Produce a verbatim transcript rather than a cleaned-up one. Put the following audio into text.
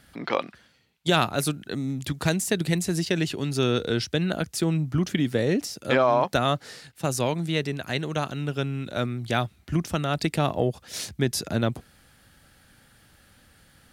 kann. Ja, also ähm, du kannst ja, du kennst ja sicherlich unsere äh, Spendenaktion Blut für die Welt. Ähm, ja. Da versorgen wir den ein oder anderen ähm, ja, Blutfanatiker auch mit einer